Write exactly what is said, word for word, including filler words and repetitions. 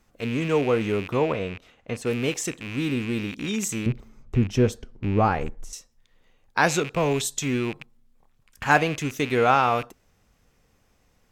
and you know where you're going. And so it makes it really, really easy to just write, as opposed to having to figure out